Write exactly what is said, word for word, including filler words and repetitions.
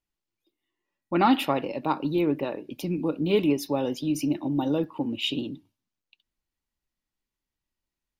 When I tried it about a year ago, it didn't work nearly as well as using it on my local machine.